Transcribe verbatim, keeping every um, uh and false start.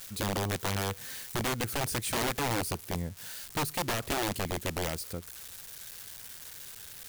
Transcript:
Gender होता है, ये दो डिफरेंट सेक्सुअलिटी हो सकती हैं, तो उसकी बात ही नहीं की गई कभी आज तक।